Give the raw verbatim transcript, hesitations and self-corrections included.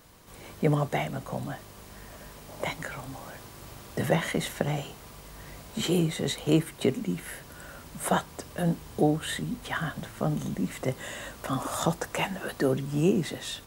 Je mag bij me komen. Denk erom hoor. De weg is vrij. Jezus heeft je lief. Wat een oceaan van liefde. Van God kennen we door Jezus.